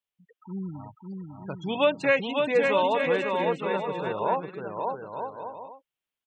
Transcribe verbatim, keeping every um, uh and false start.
음, 음. 자, 두 번째 힌트에서 저희가 줬어요.